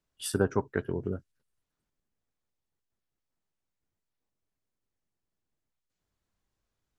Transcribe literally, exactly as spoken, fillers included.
İkisi de çok kötü burada.